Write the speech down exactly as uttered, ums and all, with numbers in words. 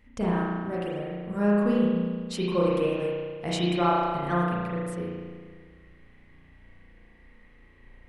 Down, regular, royal queen, she quoted gaily, as she dropped an elegant curtsy.